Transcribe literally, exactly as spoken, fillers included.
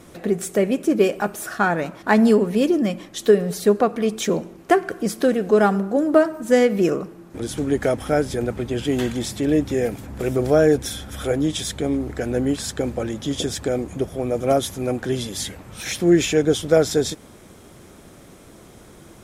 представителей Абсхары. Они уверены, что им все по плечу. Так историк Гурам Гумба заявил: Республика Абхазия на протяжении десятилетия пребывает в хроническом экономическом, политическом и духовно-нравственном кризисе. Существующее государство